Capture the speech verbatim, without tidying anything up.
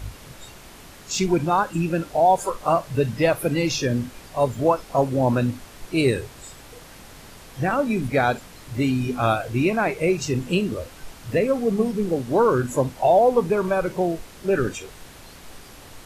She would not even offer up the definition of what a woman is. Now you've got the uh, the N I H in England. They are removing a word from all of their medical literature.